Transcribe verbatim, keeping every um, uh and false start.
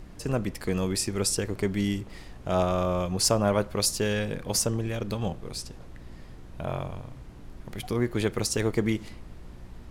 Na Bitcoinov by si proste ako keby uh, musel narvať proste osem miliárd domov proste. Uh, to logiku, že proste ako keby